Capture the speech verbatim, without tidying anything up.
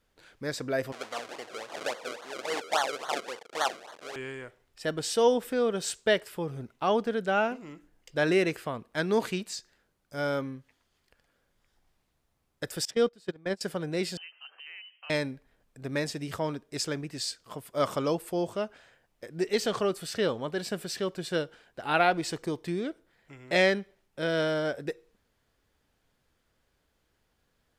Mensen blijven op de bank zitten. Ja, ja. Ze hebben zoveel respect voor hun ouderen daar. Mm-hmm. Daar leer ik van. En nog iets. Um, het verschil tussen de mensen van de Nation en de mensen die gewoon het islamitisch ge- uh, geloof volgen. Er is een groot verschil. Want er is een verschil tussen de Arabische cultuur mm-hmm. en uh, de